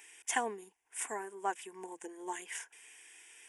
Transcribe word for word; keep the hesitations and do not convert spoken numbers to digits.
Tell me, for I love you more than life."